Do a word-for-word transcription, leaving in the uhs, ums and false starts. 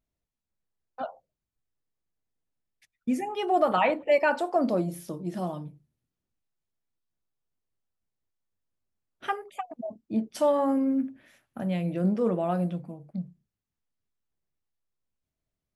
아, 이승기보다 나이대가 조금 더 있어, 이 사람이. 한창 이천 아니야, 연도를 말하긴 좀 그렇고.